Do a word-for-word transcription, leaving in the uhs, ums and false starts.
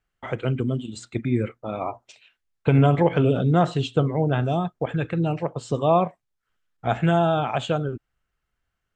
واحد عنده مجلس كبير، فكنا نروح، الناس يجتمعون هناك واحنا كنا نروح الصغار. احنا عشان